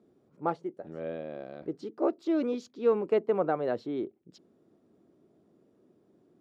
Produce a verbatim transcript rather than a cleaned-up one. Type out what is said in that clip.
増していったんです、えー、で自己中に意識を向けてもダメだし